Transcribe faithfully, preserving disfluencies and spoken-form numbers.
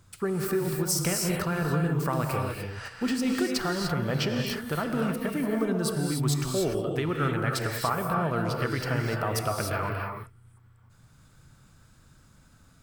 Spring filled with scantily clad women frolicking, which is a good time to mention that I believe every woman in this movie was told they would earn an extra five dollars every time they bounced up and down.